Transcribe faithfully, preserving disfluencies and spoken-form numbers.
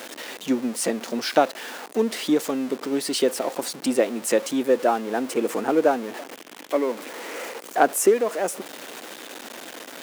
Jugendzentrum statt. Und hiervon begrüße ich jetzt auch auf dieser Initiative Daniel am Telefon. Hallo Daniel. Hallo. Erzähl doch erst